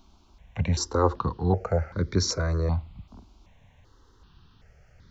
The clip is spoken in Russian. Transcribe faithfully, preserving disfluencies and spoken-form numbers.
Приставка ОККО. Описание.